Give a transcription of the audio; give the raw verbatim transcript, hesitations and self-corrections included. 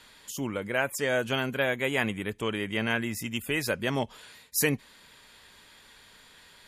Sul, grazie a Gianandrea Gaiani, direttore di Analisi Difesa. Abbiamo sentito